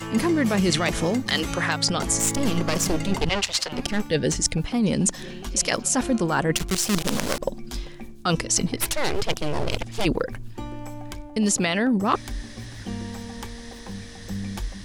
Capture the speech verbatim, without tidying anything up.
Encumbered by his rifle, and perhaps not sustained by so deep an interest in the captive as his companions, the scout suffered the latter to precede him a little, Uncas in his turn taking the lead of Heyward. In this manner, Rob